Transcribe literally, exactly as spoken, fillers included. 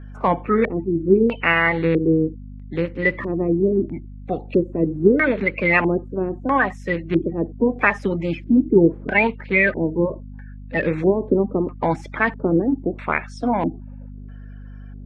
qu'on peut arriver à le, le, le, le travailler pour que ça dure, que la motivation, elle se dégrade pas face aux défis et aux freins qu'on va euh, voir tout le long, comme on s'y prend comment pour faire ça. On,